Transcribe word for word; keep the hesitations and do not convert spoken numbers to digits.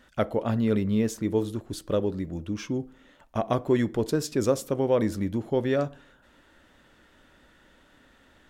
ako anjeli niesli vo vzduchu spravodlivú dušu a ako ju po ceste zastavovali zlí duchovia